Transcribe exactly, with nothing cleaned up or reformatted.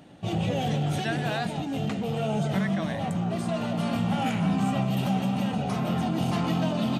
Sedangkan sekarang kau eh